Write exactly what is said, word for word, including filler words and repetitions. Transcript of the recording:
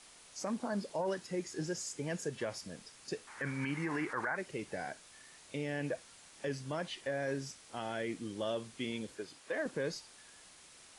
sometimes all it takes is a stance adjustment to immediately eradicate that. And as much as I love being a physical therapist,